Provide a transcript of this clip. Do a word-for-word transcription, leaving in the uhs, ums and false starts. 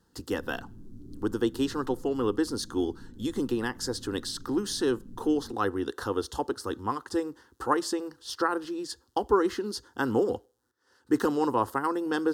to get there. With the Vacation Rental Formula Business School, you can gain access to an exclusive course library that covers topics like marketing, pricing, strategies, operations, and more. Become one of our founding members